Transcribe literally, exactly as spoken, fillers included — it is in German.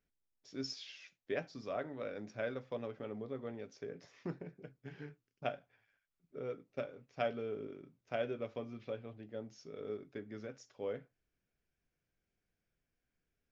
Es ist schwer zu sagen, weil einen Teil davon habe ich meiner Mutter gar nicht erzählt. Tei äh, Tei Teile Teile davon sind vielleicht noch nicht ganz, äh, dem Gesetz treu.